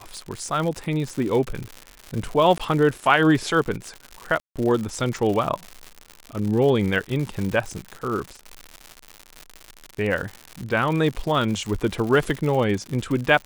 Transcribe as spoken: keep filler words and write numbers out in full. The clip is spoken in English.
liftoffs were simultaneously opened, and twelve hundred fiery serpents crept toward the central well, unrolling their incandescent curves. There, down they plunged with a terrific noise into a depth